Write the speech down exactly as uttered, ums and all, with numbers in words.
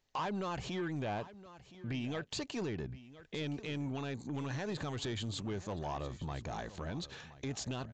I'm not hearing that not hearing being, that articulated. being articulated. And and when I when I have these conversations with a lot of my guy friends, it's not